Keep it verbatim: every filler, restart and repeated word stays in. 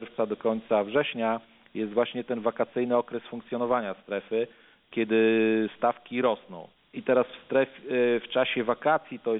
czerwca do końca września jest właśnie ten wakacyjny okres funkcjonowania strefy, kiedy stawki rosną. I teraz w, stref, w czasie wakacji to